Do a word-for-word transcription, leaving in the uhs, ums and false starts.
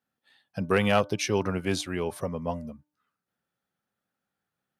and bring out the children of Israel from among them.